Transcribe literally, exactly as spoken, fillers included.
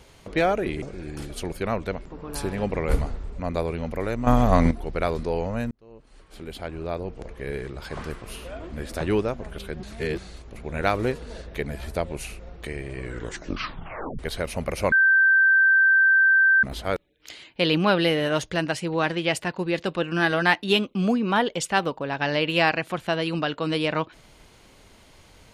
Y, y solucionado el tema, sin ningún problema. No han dado ningún problema, han cooperado en todo momento, se les ha ayudado porque la gente pues necesita ayuda, porque es gente eh, pues, vulnerable, que necesita pues que los que ser, son personas. ¿Sabes? El inmueble de dos plantas y buhardilla está cubierto por una lona y en muy mal estado, con la galería reforzada y un balcón de hierro